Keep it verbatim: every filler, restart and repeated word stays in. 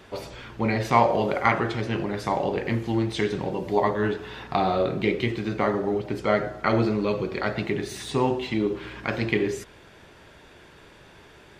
When I saw all the advertisement, when I saw all the influencers and all the bloggers uh, get gifted this bag or wear with this bag, I was in love with it. I think it is so cute. I think it is